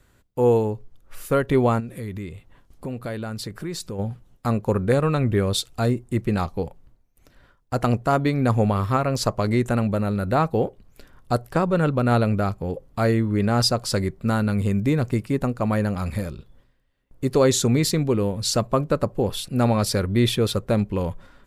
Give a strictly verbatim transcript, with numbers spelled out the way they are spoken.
o thirty-one A D, kung kailan si Kristo, ang kordero ng Diyos, ay ipinako. At ang tabing na humaharang sa pagitan ng banal na dako at kabanal-banalang dako ay winasak sa gitna ng hindi nakikitang kamay ng anghel. Ito ay sumisimbolo sa pagtatapos ng mga serbisyo sa templo